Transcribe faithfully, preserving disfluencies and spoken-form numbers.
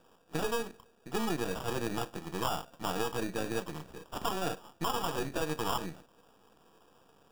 それで人類で食べれるよっていうことは、まあ、了解いただけだと思って、あとはね、まだまだいただけてない。